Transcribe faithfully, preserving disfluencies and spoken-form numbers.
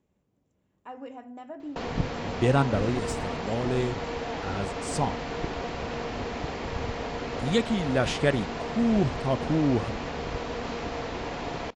برن برای استقبال از سام. یکی لشکری کوه تا کوه